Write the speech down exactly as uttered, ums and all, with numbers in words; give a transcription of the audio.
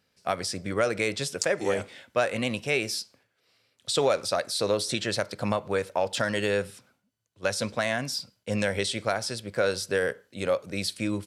obviously be relegated just to February. Yeah. But in any case, so what? So those teachers have to come up with alternative lesson plans in their history classes because they're, you know, these few